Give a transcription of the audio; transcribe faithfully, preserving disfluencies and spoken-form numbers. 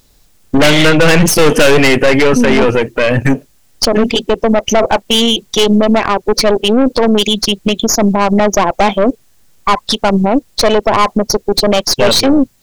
London तो मैंने सोचा भी नहीं था कि वो सही हो सकता है। चलो ठीक है, तो मतलब अभी गेम में मैं आगे चल रही हूँ, तो मेरी जीतने की संभावना ज्यादा है, आपकी कम है। चलो तो आप मुझसे पूछो नेक्स्ट क्वेश्चन।